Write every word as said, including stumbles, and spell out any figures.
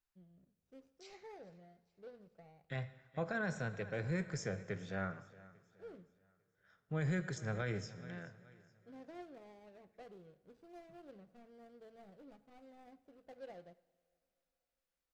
うん。そっちの方をね、どうにか。え、若菜さんってやっぱ エフエックス やってるじゃん。うん。もう エフエックス 長いですよね。長いね、やっぱり。いちねんごにもさんねんでね、今さんねん過ぎたぐらいだ。